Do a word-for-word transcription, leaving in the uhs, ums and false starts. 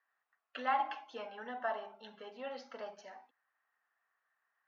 Clark tiene una pared interior estrecha.